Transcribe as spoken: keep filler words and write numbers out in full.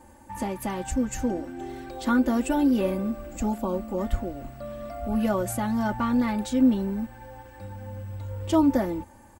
在在处处，常得庄严诸佛国土，无有三恶八难之名。众等